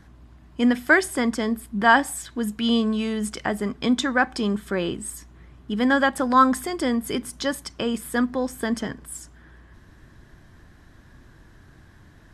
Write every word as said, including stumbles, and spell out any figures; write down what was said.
In the first sentence, thus was being used as an interrupting phrase. Even though that's a long sentence, it's just a simple sentence.